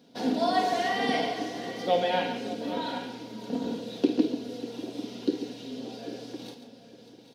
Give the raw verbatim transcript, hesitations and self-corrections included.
Let's go, man.